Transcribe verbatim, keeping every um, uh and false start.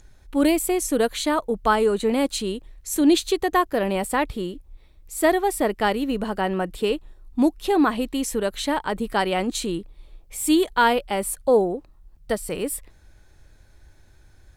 पुरेसे सुरक्षा उपाय योजण्याची सुनिश्चितता करण्यासाठी, सर्व सरकारी विभागांमध्ये मुख्य माहिती सुरक्षा अधिकाऱ्यांची सीआयएसओ तसेच